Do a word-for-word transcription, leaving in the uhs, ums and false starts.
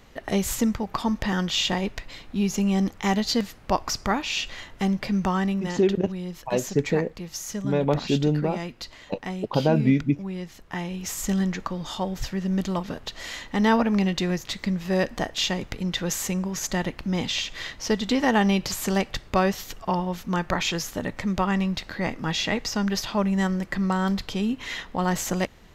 a simple compound shape using an additive box brush and combining that with a subtractive cylinder brush to create a cube with a cylindrical hole through the middle of it. And now what I'm going to do is to convert that shape into a single static mesh. So to do that I need to select both of my brushes that are combining to create my shape. So I'm just holding down the command key while I select